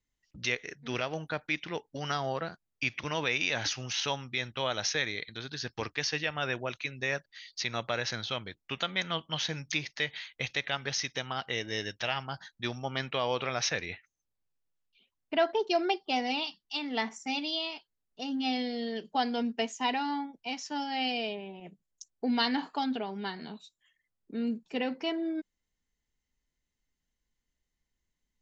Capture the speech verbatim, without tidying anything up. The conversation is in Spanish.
lle- duraba un capítulo una hora y tú no veías un zombie en toda la serie. Entonces tú dices, ¿por qué se llama The Walking Dead si no aparecen zombies? ¿Tú también no, no sentiste este cambio así tema, eh, de, de trama de un momento a otro en la serie? Creo que yo me quedé en la serie en el cuando empezaron eso de humanos contra humanos. Mm, Creo que